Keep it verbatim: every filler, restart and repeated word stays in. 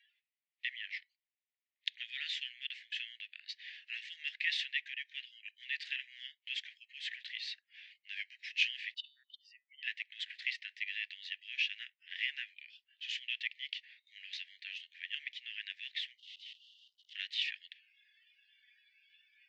et mis à jour. Voilà son mode de fonctionnement de base. Alors vous remarquez, ce n'est que du quadrangle, on est très loin de ce que propose Sculptris. On a vu beaucoup de gens effectivement qui disaient oui, la techno Sculptris est intégrée dans ZBrush, ça n'a rien à voir. Ce sont deux techniques qui ont leurs avantages et inconvénients mais qui n'ont rien à voir, qui sont voilà, différentes.